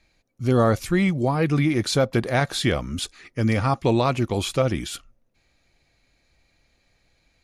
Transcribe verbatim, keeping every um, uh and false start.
There are three widely accepted axioms in the haplological studies.